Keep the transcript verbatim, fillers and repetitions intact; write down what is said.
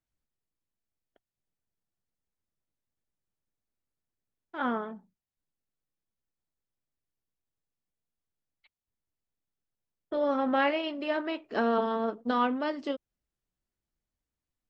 हाँ, तो हमारे इंडिया में नॉर्मल जो